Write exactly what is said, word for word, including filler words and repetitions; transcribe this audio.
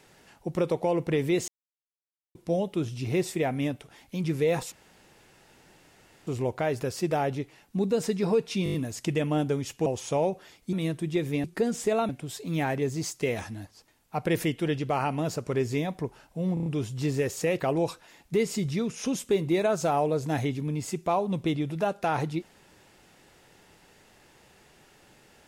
O protocolo prevê pontos de resfriamento em diversos locais da cidade, mudança de rotinas que demandam exposição ao sol e aumento de eventos e cancelamentos em áreas externas. A Prefeitura de Barra Mansa, por exemplo, um dos dezessete calor, decidiu suspender as aulas na rede municipal no período da tarde